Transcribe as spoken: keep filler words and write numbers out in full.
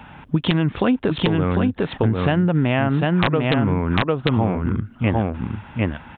We can inflate this we balloon, can inflate this balloon and send the man, send out, the man of the moon, out of the moon, home in it. In it.